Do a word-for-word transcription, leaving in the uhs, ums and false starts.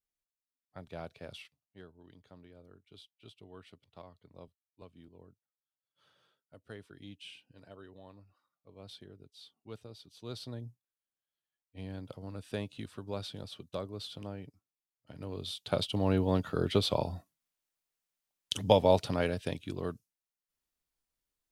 on Godcast here, where we can come together just, just to worship and talk and love, love you, Lord. I pray for each and every one of us here that's with us, that's listening. And I want to thank you for blessing us with Douglas tonight. I know his testimony will encourage us all. Above all tonight, I thank you, Lord,